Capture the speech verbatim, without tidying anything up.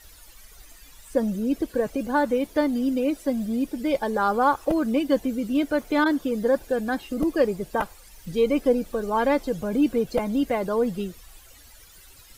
संगीत प्रतिभा दे धनी ने संगीत दे अलावा होरनें गतिविधियें पर ध्यान केंद्रत करना शुरू करी दित्ता, जेह्दे करी परोआरै च बड़ी बेचैनी पैदा होई गेई।